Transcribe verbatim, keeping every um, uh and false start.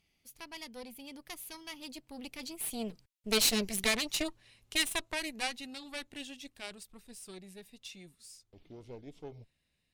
os trabalhadores em educação na rede pública de ensino. Deschamps garantiu que essa paridade não vai prejudicar os professores efetivos. O que houve ali foi